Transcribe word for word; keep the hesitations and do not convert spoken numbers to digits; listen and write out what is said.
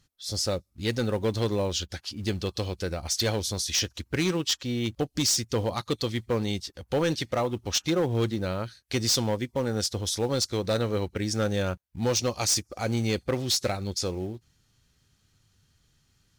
som sa jeden rok odhodlal, že tak idem do toho teda a stiahol som si všetky príručky, popisy toho, ako to vyplniť. Poviem ti pravdu, po štyroch hodinách, kedy som mal vyplnené z toho slovenského daňového priznania, možno asi ani nie prvú stranu celú,